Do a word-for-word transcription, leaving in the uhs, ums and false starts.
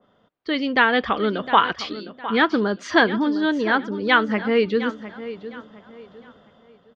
最近大家在讨论的话题，你要怎么蹭，或者说你要怎么样才可以就是